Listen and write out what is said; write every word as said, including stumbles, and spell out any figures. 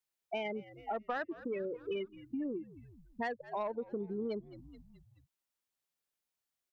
And our barbecue is huge, has all the conveniences.